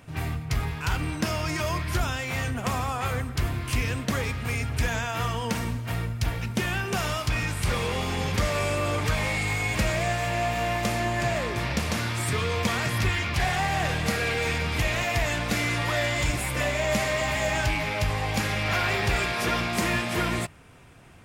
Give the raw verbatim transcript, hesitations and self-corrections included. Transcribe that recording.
I know you're trying hard, can't break me down. Your love is overrated, so I stay arrogant, be wasted. I make your tantrums.